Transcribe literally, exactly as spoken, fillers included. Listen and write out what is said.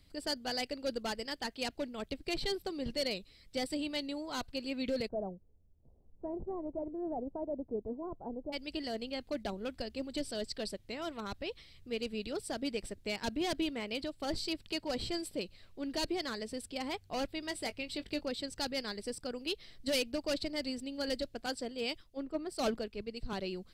उसके साथ bell icon को दबा देना ताकि आपको नोटिफिकेशंस तो मिलते रहे जैसे ही मैं न्यू आपके लिए वीडियो लेकर आऊँ। फ्रेंड्स, मैं अनअकैडमी में वेरीफाइड एजुकेटर हूँ। आप अनअकैडमी की लर्निंग ऐप को डाउनलोड करके मुझे सर्च कर सकते हैं और वहाँ पे मेरे वीडियो सभी देख सकते हैं। अभी अभी मैंने जो फर्स्ट शिफ्ट के क्वेश्चंस थे उनका भी एनालिसिस किया है और फिर मैं सेकंड शिफ्ट के क्वेश्चंस का भी एनालिसिस करूंगी। जो एक दो क्वेश्चन है रीजनिंग वाले जो पता चले हैं उनको मैं सॉल्व करके भी दिखा रही हूँ।